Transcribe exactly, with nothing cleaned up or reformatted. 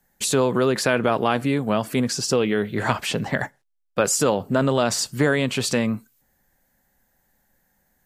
Still really excited about Live View? Well, Phoenix is still your, your option there. But still, nonetheless, very interesting.